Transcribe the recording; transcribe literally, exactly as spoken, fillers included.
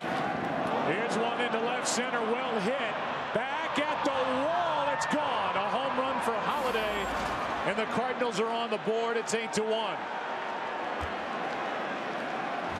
Here's one into left center, well hit. Back at the wall, it's gone. A home run for Holiday, and the Cardinals are on the board. It's eight to one.